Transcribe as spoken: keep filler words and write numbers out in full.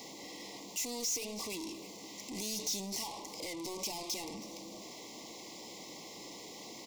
Chu Seng Hui, Lee Kin Tat, and Low Thia Khiang.